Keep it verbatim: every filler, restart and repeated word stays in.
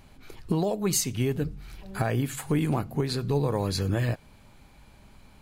Logo em seguida, aí foi uma coisa dolorosa, né?